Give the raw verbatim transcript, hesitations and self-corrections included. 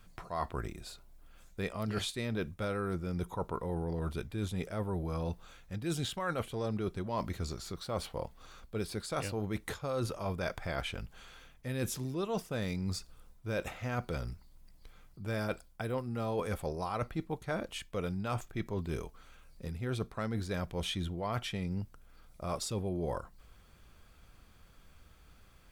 properties. They understand it better than the corporate overlords at Disney ever will. And Disney's smart enough to let them do what they want because it's successful. But it's successful yeah. because of that passion. And it's little things that happen that I don't know if a lot of people catch, but enough people do. And here's a prime example. She's watching uh, Civil War.